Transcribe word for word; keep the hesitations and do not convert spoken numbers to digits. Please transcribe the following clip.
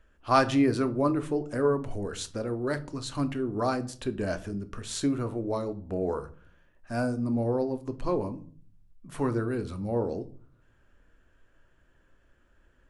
Haji is a wonderful Arab horse that a reckless hunter rides to death in the pursuit of a wild boar. And the moral of the poem, for there is a moral,